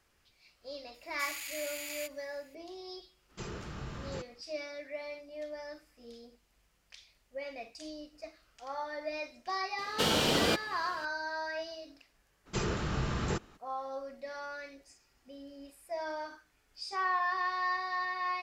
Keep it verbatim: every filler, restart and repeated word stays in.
In a classroom you will be, new children you will see. When a teacher always by your side. Oh, don't be so shy.